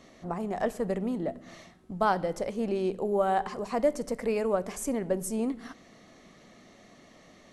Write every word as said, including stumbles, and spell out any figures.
أربعين ألف برميل بعد تأهيل وحدات التكرير وتحسين البنزين